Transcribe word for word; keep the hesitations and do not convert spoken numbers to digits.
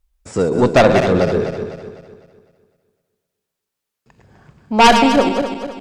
உத்தரவிட்டுள்ளது. மத்திய